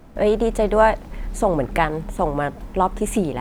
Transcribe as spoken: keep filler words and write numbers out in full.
เอ้ยดีใจด้วยส่งเหมือนกันส่งมารอบที่สี่แล้ว